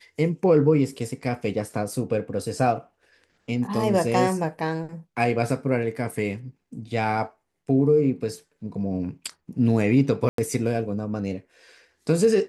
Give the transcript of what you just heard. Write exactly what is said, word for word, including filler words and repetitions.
en polvo y es que ese café ya está súper procesado. Ay, bacán, Entonces, bacán. ahí vas a probar el café ya puro y pues como nuevito, por decirlo de alguna manera. Entonces,